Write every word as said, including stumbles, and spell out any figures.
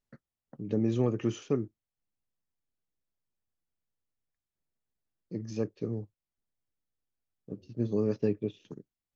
La maison avec le sous-sol. Exactement. La petite maison verte avec le sous-sol.